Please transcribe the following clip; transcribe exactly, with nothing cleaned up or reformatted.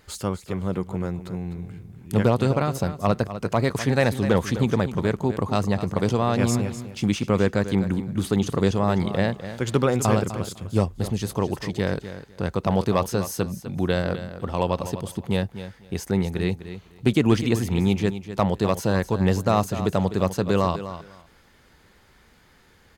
dostal k těmhle dokumentům? No byla to jeho práce, ale tak, tak jako všechny tajné služby, no všichni, kdo mají prověrku, prochází nějakým prověřováním, jasně, jasně. Čím vyšší prověrka, tím důslednější prověřování je. Takže to byl insider ale, prostě. Jo, myslím, že skoro určitě to jako ta motivace se bude odhalovat asi postupně, jestli někdy. Byť je důležité asi zmínit, že ta motivace jako nezdá se, že by ta motivace byla